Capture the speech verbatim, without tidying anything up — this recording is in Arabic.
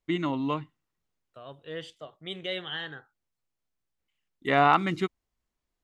بينا والله. طب قشطه، مين جاي معانا؟ يا عم نشوف.